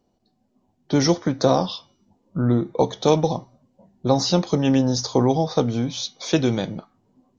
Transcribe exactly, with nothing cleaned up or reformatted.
Deux jours plus tard, le octobre, l'ancien Premier ministre Laurent Fabius fait de même.